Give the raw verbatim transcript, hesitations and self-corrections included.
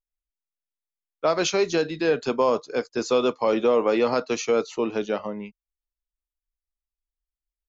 روش‌های جدید ارتباط، اقتصاد پایدار و یا حتی شاید صلح جهانی